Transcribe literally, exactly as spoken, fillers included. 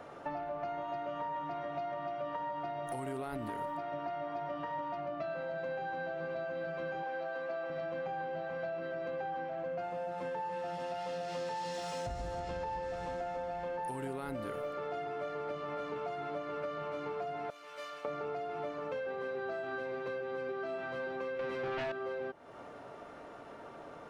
Audiolander. Audiolander.